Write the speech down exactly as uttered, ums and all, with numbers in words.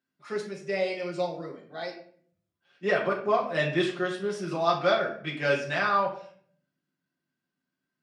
Christmas Day and it was all ruined, right? Yeah, but well, and this Christmas is a lot better because now